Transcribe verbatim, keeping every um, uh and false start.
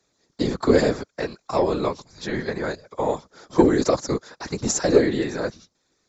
if you could have an hour long conversation with anyone, or who would you talk to? I think decided already this one.